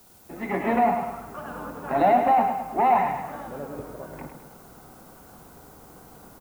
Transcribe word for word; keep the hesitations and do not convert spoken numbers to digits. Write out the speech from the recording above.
النتيجة كده ثلاثة واحد.